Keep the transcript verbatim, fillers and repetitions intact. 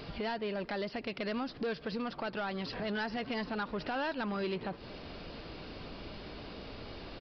ciudad y la alcaldesa que queremos de los próximos cuatro años. En unas elecciones tan ajustadas, la movilización